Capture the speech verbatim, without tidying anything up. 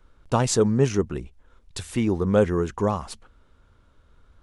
die so miserably to feel the murderer's grasp.